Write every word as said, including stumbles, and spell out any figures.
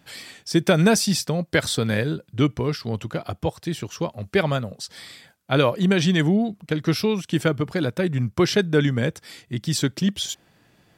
C'est un assistant personnel de poche, ou en tout cas à porter sur soi en permanence. Alors, imaginez-vous quelque chose qui fait à peu près la taille d'une pochette d'allumettes et qui se clipse